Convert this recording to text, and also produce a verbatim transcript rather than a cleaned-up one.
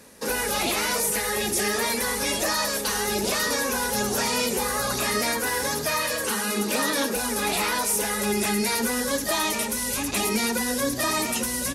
And never look back, and never look back.